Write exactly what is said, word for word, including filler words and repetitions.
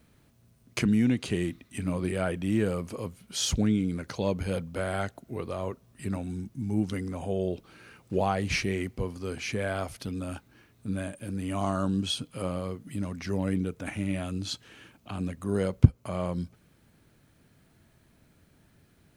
communicate, you know, the idea of, of swinging the club head back without, you know, moving the whole Y shape of the shaft and the and the, and the arms, uh, you know, joined at the hands on the grip. Um,